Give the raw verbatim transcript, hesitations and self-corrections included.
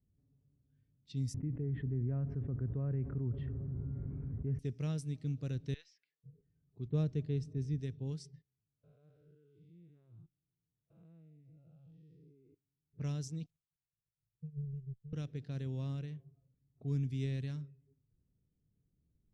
Cinstite și de viață făcătoarei cruci. Este praznic împărătesc, cu toate că este zi de post. Praznic, legătura pe care o are cu învierea,